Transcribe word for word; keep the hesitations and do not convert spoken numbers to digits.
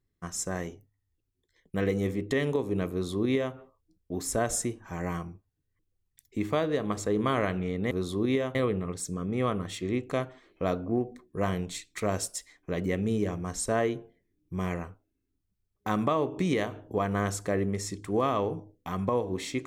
Masai na lenye vitengo vinavyozuia usasi haramu. Hifadhi ya Masai Mara ni eneo linalozuia linalosimamiwa na shirika la Group Ranch Trust la jamii ya Masai Mara, ambao pia wana askari misitu wao ambao hushika